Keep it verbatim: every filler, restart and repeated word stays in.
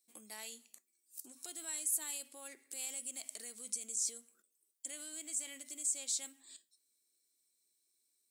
ഉണ്ടായി. മുപ്പത് വയസ്സായപ്പോൾ പേലഗിന് റവു ജനിച്ചു. റവുവിൻ്റെ ജനനത്തിന് ശേഷം